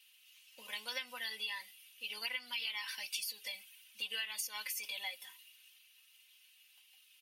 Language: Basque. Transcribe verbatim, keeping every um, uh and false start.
Hurrengo denboraldian, hirugarren mailara jaitsi zuten, diru arazoak zirela eta.